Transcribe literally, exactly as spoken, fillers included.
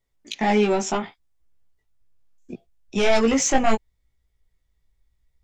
ايوه صح. يا ولسه